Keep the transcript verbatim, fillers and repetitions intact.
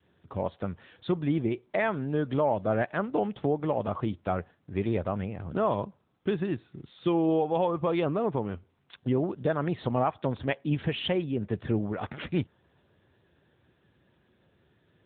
podcasten, så blir vi ännu gladare än de två glada skitar vi redan är. Ja, precis. Så vad har vi på agendan, Tommy? Jo, denna midsommarafton som jag i och för sig inte tror att vi